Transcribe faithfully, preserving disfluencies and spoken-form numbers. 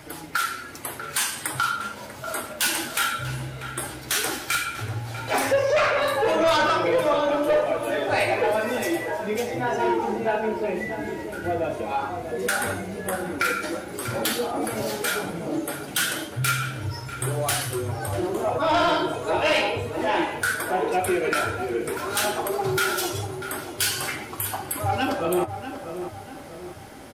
Hindi kasi nasa hindi namin friends. Wala siya. Okay! Ayan! Sabi rin na. Ano? Ano?